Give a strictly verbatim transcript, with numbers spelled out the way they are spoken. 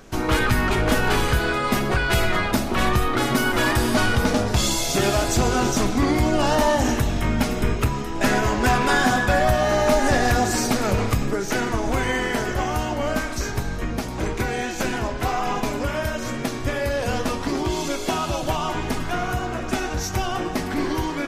Till I turn to moonlight and I'm at my best, praising the way it all works, and gazing upon the rest. Yeah, the groove before the walk, under to the storm, groove